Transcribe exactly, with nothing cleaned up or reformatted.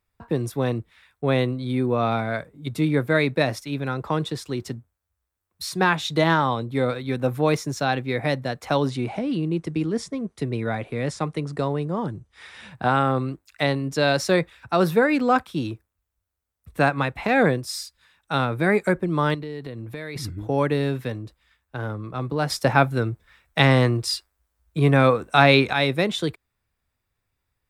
happens when when you are you do your very best, even unconsciously, to smash down your your the voice inside of your head that tells you, hey, you need to be listening to me right here, something's going on. Um and uh, so I was very lucky that my parents are very open-minded and very supportive, mm-hmm. and um I'm blessed to have them. And you know I I eventually